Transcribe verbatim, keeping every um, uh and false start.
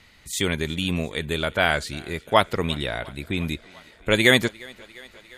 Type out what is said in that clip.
dell'I M U e della Tasi, quattro miliardi, quindi praticamente